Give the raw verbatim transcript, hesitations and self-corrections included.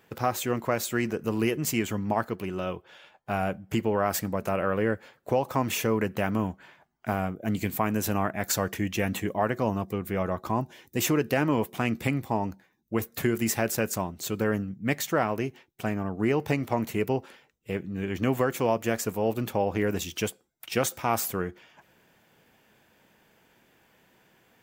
the pass-through on Quest three, that the latency is remarkably low. Uh, people were asking about that earlier. Qualcomm showed a demo, uh, and you can find this in our X R two Gen two article on upload V R dot com. They showed a demo of playing ping pong with two of these headsets on. So they're in mixed reality, playing on a real ping pong table. It, there's no virtual objects involved in all here. This is just, just pass-through.